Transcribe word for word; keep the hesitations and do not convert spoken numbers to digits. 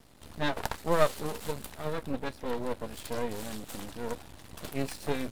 Now, what I, what I reckon the best way of work I'll just show you, and then you can do it, is to